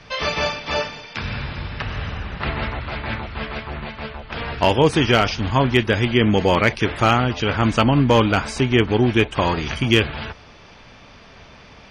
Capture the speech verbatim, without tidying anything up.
آغاز جشن‌های دهه مبارک فجر همزمان با لحظه ورود تاریخی